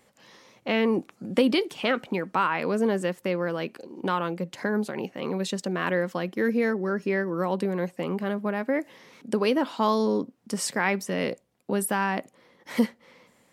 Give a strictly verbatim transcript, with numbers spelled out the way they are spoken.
And they did camp nearby. It wasn't as if they were, like, not on good terms or anything. It was just a matter of, like, you're here, we're here, we're all doing our thing, kind of whatever. The way that Hall describes it was that